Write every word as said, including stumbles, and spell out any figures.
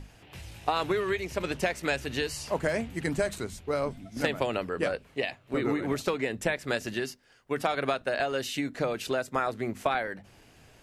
Um, we were reading some of the text messages. Okay, you can text us. Well, same phone number, yeah. but yeah, we, we, we're still getting text messages. We're talking about the L S U coach Les Miles being fired.